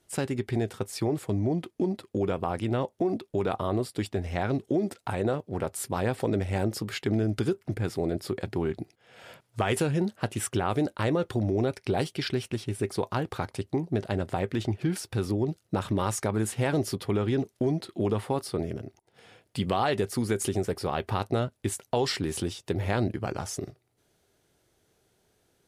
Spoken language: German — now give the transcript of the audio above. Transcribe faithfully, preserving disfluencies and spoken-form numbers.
gleichzeitige Penetration von Mund und oder Vagina und oder Anus durch den Herrn und einer oder zweier von dem Herrn zu bestimmenden dritten Personen zu erdulden. Weiterhin hat die Sklavin einmal pro Monat gleichgeschlechtliche Sexualpraktiken mit einer weiblichen Hilfsperson nach Maßgabe des Herrn zu tolerieren und oder vorzunehmen. Die Wahl der zusätzlichen Sexualpartner ist ausschließlich dem Herrn überlassen.